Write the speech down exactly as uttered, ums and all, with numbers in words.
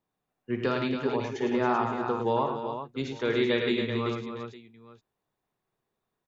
Returning to Australia after the war, he studied at a university